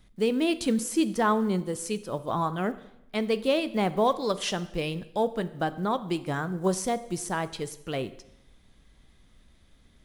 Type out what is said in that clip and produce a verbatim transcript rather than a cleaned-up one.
They made him sit down in the seat of honor, and again a bottle of champagne, opened but not begun, was set beside his plate.